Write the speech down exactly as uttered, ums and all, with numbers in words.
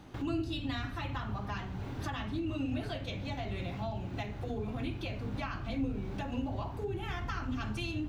มึงคิดนะใครต่ำกว่ากันขนาดที่มึงไม่เคยเก็บที่อะไรเลยในห้องแต่กูเป็นคนที่เก็บทุกอย่างให้มึงแต่มึงบอกว่ากูเนี่ยนะต่ำถามจริง